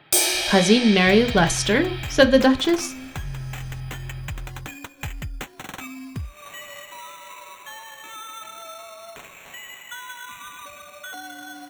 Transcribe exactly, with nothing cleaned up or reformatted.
Cousin Mary Lester? Said the Duchess.